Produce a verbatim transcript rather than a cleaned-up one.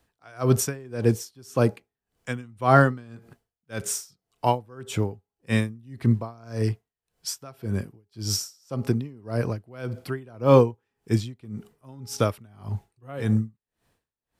I would say that it's just like an environment that's all virtual and you can buy stuff in it, which is something new, right? Like Web three point oh is you can own stuff now. Right. And